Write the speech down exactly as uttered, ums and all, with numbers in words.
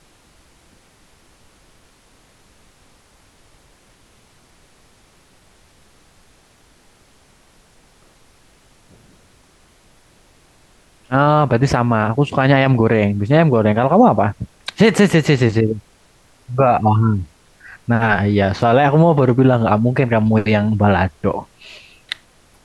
Oh, berarti sama. Aku sukanya ayam goreng. Biasanya ayam goreng. Kalau kamu apa? Sit, sit, sit, sit, sit, sit. Enggak. Oh. Nah, iya. Soalnya aku mau baru bilang nggak mungkin kamu yang balado.